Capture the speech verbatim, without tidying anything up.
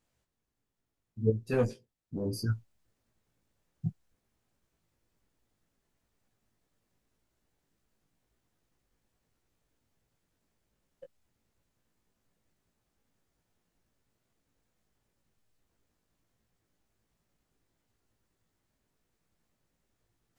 Bien sûr, bien sûr.